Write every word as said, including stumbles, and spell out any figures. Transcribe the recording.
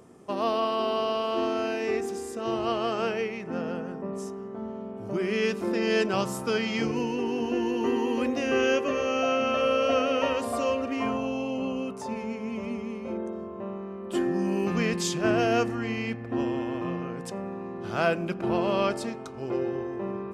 Eyes silence within us the universal beauty to which every part and particle